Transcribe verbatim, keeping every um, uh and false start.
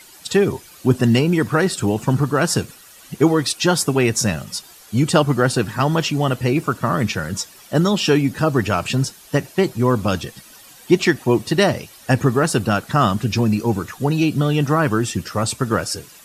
too, with the Name Your Price tool from Progressive. It works just the way it sounds. You tell Progressive how much you want to pay for car insurance, and they'll show you coverage options that fit your budget. Get your quote today at Progressive dot com to join the over twenty-eight million drivers who trust Progressive.